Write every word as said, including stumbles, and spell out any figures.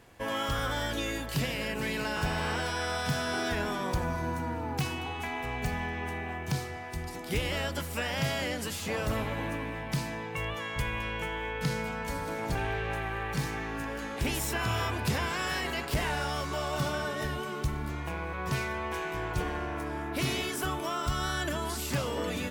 One you can rely on to give the fans a show. He's some kind of cowboy. He's the one who'll show you